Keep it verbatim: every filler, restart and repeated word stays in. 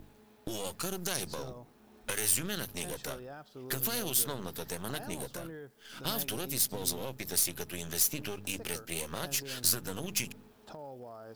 Уокър Дайбъл. Резюме на книгата. Каква е основната тема на книгата? Авторът използва опита си като инвеститор и предприемач, за да научи